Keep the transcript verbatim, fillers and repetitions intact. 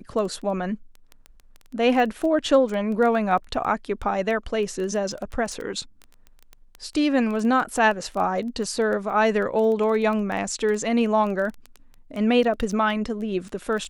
close woman. They had four children growing up to occupy their places as oppressors. Stephen was not satisfied to serve either old or young masters any longer, and made up his mind to leave the first